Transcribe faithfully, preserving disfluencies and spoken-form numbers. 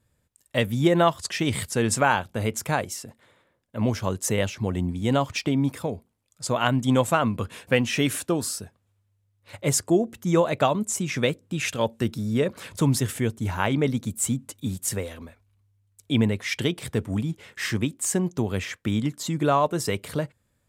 Eine Weihnachtsgeschichte soll es werden, hat es geheissen. Du musst halt zuerst mal in Weihnachtsstimmung kommen. So Ende November, wenn das Schiff draussen. Es gibt ja eine ganze Schwette Strategien, um sich für die heimelige Zeit einzuwärmen. In einem gestrickten Bulli schwitzend durch einen Spielzeugladen säckeln,